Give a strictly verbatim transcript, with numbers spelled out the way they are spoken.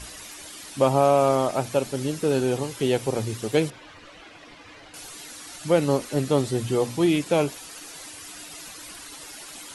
vas a, a estar pendiente del error que ya corregiste, ¿ok? Bueno, entonces yo fui y tal.